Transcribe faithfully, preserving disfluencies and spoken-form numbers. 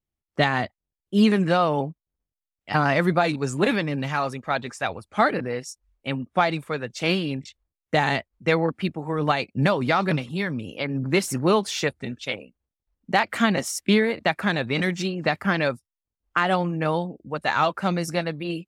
that even though uh, everybody was living in the housing projects that was part of this and fighting for the change, that there were people who were like, no, y'all going to hear me and this will shift and change. That kind of spirit, that kind of energy, that kind of, I don't know what the outcome is going to be,